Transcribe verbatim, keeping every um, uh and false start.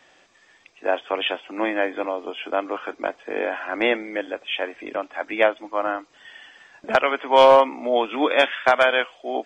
که در سال شصت و نه این عزیزان آزاد شدن رو خدمت همه ملت شریف ایران تبریک عرض میکنم. در رابطه با موضوع خبر خوب